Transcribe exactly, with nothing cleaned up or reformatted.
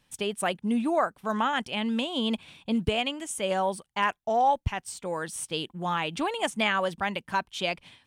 states like New York, Vermont, and Maine in banning the sales at all pet stores statewide. Joining us now is Brenda Kupchik,